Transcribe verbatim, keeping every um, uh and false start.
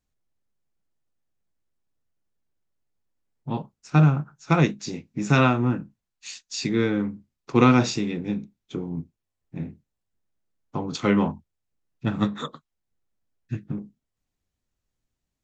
어, 살아, 살아있지. 이 사람은 지금 돌아가시기에는 좀, 네, 너무 젊어.